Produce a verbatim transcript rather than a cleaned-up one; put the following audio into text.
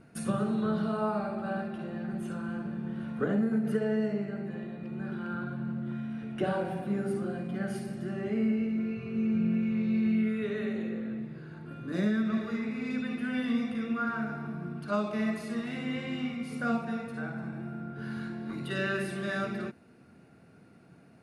Spun my heart back in time, brand new day, I'm in the high. God, it feels like yesterday. Remember we've been drinking wine, talking, sing, stopping time. We just melt away.